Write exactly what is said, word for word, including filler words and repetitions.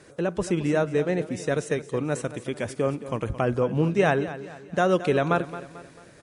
la posibilidad de beneficiarse con una certificación con respaldo mundial, dado que la marca